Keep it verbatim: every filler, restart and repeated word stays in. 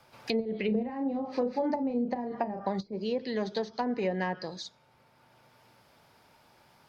En el primer año fue fundamental para conseguir los dos campeonatos.